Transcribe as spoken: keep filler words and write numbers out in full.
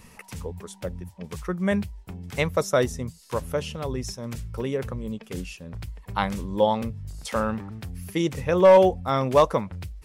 practical perspective on recruitment, emphasizing professionalism, clear communication, and long-term fit. Hello and welcome.